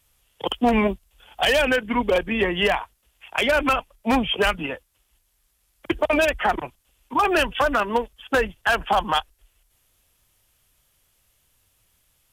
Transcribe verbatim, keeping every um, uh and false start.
Osumu aya na duru ba bi ye ya aya na mu hia de people na ka no man mfa na no say emfa ma